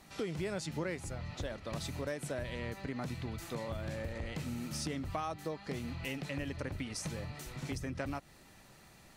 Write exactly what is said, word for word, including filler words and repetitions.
in piena sicurezza. Certo, la sicurezza è prima di tutto, eh, sia in paddock e, in, e, e nelle tre piste, pista internazionale